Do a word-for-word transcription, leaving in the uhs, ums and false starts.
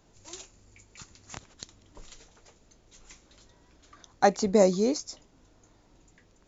а тебя есть